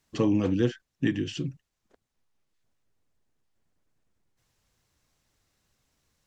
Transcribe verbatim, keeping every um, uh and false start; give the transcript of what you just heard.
alınabilir. Ne diyorsun?